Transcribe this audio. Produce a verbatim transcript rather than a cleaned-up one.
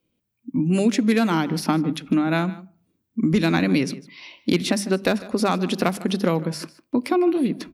multibilionário, sabe? Tipo, não era bilionário mesmo. E ele tinha sido até acusado de tráfico de drogas, o que eu não duvido.